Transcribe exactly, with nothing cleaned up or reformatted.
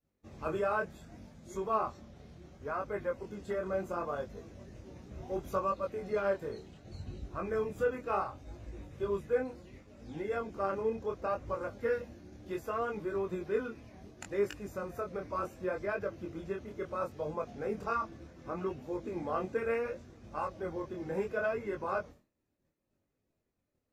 अभी आज सुबह यहाँ पे डेप्यूटी चेयरमैन साहब आए थे, उप सभापति जी आए थे। हमने उनसे भी कहा कि उस दिन नियम कानून को ताक पर रख के किसान विरोधी बिल देश की संसद में पास किया गया, जबकि बीजेपी के पास बहुमत नहीं था। हम लोग वोटिंग मांगते रहे, आपने वोटिंग नहीं कराई। ये बात